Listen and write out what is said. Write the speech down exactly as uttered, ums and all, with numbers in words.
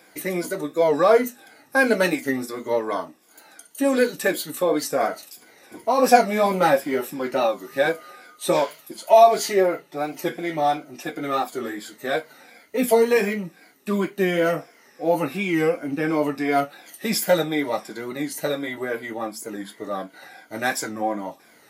Things that would go right and the many things that would go wrong. A few little tips before we start. Always have my own mat here for my dog, okay? So it's always here that I'm clipping him on and clipping him off the leash, okay? If I let him do it there, over here and then over there, he's telling me what to do and he's telling me where he wants the leash put on, and that's a no-no.